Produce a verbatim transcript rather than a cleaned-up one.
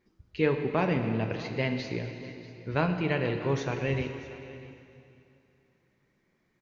que ocupaven la presidència van tirar el cos arrere i